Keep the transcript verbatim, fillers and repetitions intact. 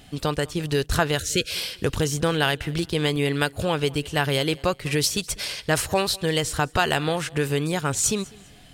Une tentative de traversée. Le président de la République Emmanuel Macron avait déclaré à l'époque, je cite, « La France ne laissera pas la Manche devenir un cimetière ».